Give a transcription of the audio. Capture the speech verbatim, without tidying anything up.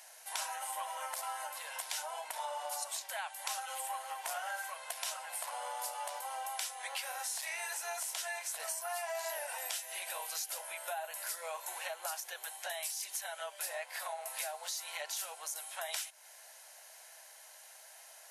Running from the run, yeah, no more. So stop running from the run, from the running from. Because Jesus makes the way. Here goes a story about a girl who had lost everything. She turned her back on God when she had troubles and pain.